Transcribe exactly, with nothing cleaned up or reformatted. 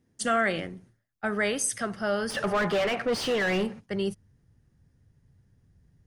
Cenarian, a race composed of organic machinery beneath